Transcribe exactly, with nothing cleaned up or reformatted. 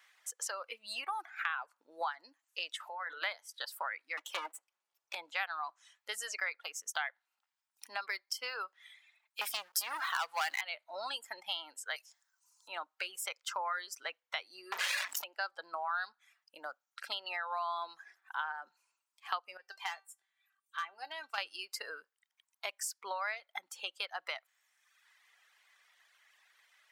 So if you don't have one, a chore list just for your kids in general, this is a great place to start. Number two, if you do have one and it only contains like, you know, basic chores like that you think of the norm, you know, cleaning your room, um, helping with the pets, I'm going to invite you to explore it and take it a bit.